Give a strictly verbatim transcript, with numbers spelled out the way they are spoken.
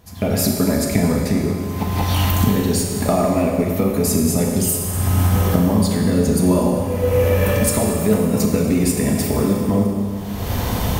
It's got a super nice camera too. And it just automatically focuses like this the monster does as well. It's called a villain. That's what that V stands for.